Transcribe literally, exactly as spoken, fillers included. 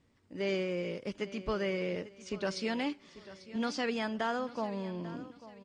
de este tipo de situaciones no se habían dado con,